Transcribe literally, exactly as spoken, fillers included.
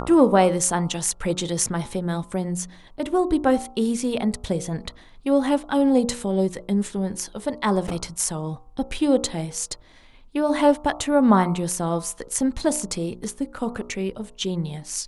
Do away this unjust prejudice, my female friends. It will be both easy and pleasant. You will have only to follow the influence of an elevated soul, a pure taste. You will have but to remind yourselves that simplicity is the coquetry of genius.